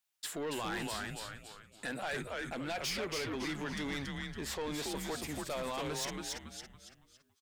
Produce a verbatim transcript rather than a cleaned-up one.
four lines, and I, I'm not sure, but I believe we're doing His Holiness the fourteenth Dalai Lama